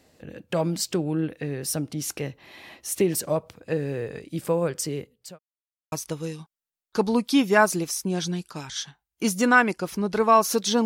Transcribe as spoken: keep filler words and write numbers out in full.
domstole, øh, som de skal stilles op øh, i forhold til. Опаздываю. Каблуки вязли в снежной каше. Из динамиков надрывался джин